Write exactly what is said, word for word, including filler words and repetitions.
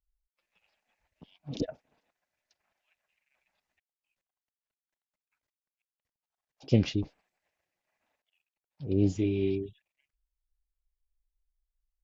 Yeah. Kimchi. Easy.